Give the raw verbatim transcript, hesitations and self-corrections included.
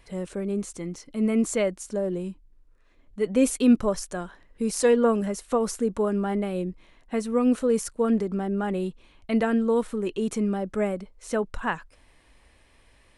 at her for an instant, and then said slowly, "That this impostor, who so long has falsely borne my name, has wrongfully squandered my money, and unlawfully eaten my bread, shall pack."